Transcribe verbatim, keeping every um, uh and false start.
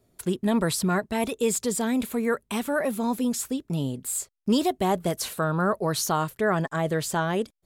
Sleep Number Smart Bed is designed for your ever-evolving sleep needs. Need a bed that's firmer or softer on either side?